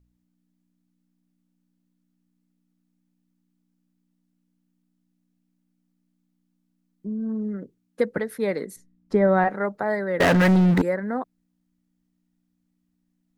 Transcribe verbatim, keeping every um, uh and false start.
Mm, ¿Qué prefieres? ¿Llevar ropa de verano en invierno